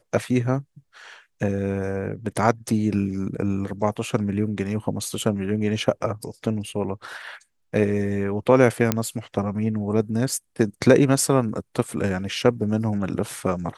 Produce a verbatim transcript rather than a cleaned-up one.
فيها آه، بتعدي ال ال اربعتاشر مليون جنيه و15 مليون جنيه شقة أوضتين وصالة. آه، وطالع فيها ناس محترمين وولاد ناس، ت- تلاقي مثلا الطفل يعني الشاب منهم اللي في